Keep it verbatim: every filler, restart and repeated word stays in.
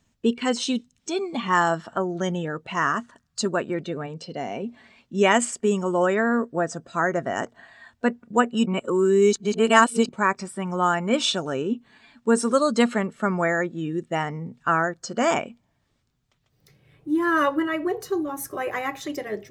because you didn't have a linear path to what you're doing today. Yes, being a lawyer was a part of it, but what you did practicing law initially was a little different from where you then are today. Yeah, when I went to law school, I, I actually did a